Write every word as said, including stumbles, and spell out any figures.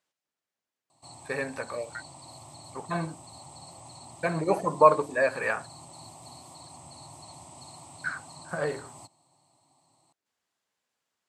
فهمتك اه. وكان كان بيخرج برضه في الاخر يعني. ايوه.